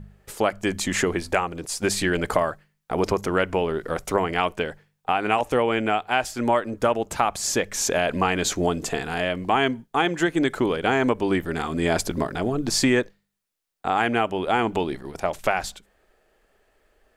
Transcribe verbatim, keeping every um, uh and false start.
reflected to show his dominance this year in the car uh, with what the Red Bull are, are throwing out there. Uh, and then I'll throw in uh, Aston Martin double top six at minus one ten. I am I am I am drinking the Kool-Aid. I am a believer now in the Aston Martin. I wanted to see it. Uh, I'm now I'm a believer with how fast